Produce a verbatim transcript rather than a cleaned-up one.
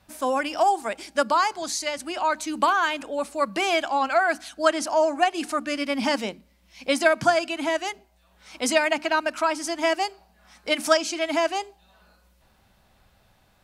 authority over it. The Bible says we are to bind or forbid on earth what is already forbidden in heaven. Is there a plague in heaven? Is there an economic crisis in heaven? Inflation in heaven?